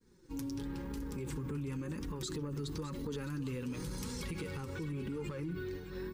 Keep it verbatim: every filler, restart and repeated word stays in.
ये फ़ोटो लिया मैंने और उसके बाद दोस्तों आपको जाना है लेयर में। ठीक है, आपको वीडियो फाइल